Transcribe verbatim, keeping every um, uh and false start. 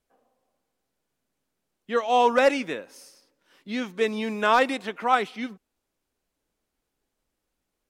You're already this. You've been united to Christ. You've